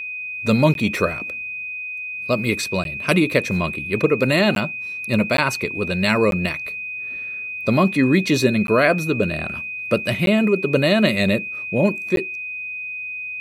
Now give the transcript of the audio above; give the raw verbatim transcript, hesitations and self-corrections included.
The monkey trap. Let me explain. How do you catch a monkey? You put a banana in a basket with a narrow neck. The monkey reaches in and grabs the banana, but the hand with the banana in it won't fit